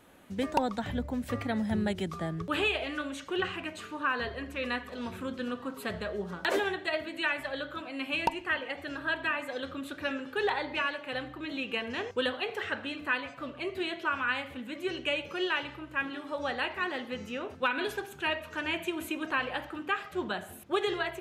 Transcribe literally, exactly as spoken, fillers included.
حبيت اوضح لكم فكرة مهمة جدا، وهي انه مش كل حاجة تشوفوها على الانترنت المفروض انكم تصدقوها. قبل ما نبدأ الفيديو عايزة اقول لكم ان هي دي تعليقات النهاردة. عايزة اقول لكم شكرا من كل قلبي على كلامكم اللي يجنن، ولو انتوا حابين تعليقكم انتوا يطلع معايا في الفيديو الجاي، كل اللي عليكم تعملوه هو لايك على الفيديو واعملوا سبسكرايب في قناتي وسيبوا تعليقاتكم تحت وبس. ودلوقتي